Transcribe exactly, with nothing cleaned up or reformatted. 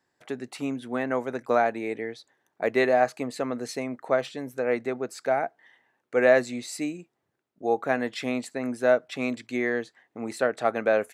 After the team's win over the Gladiators, I did ask him some of the same questions that I did with Scott, but as you see, we'll kind of change things up, change gears, and we start talking about a